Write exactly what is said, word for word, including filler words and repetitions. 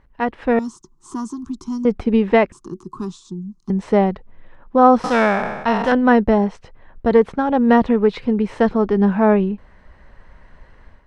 At first, Sazan pretended to be vexed at the question, and said, "Well, sir, I've done my best, but it's not a matter which can be settled in a hurry.